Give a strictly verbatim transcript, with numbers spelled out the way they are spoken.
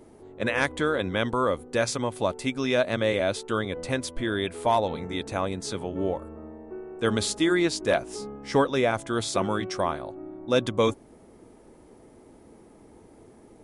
an actor and member of Decima Flottiglia M A S during a tense period following the Italian Civil War. Their mysterious deaths, shortly after a summary trial, led to both